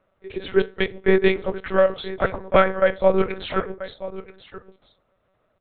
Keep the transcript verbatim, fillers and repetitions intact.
It is rhythmic beating of drums accompanied by other instruments.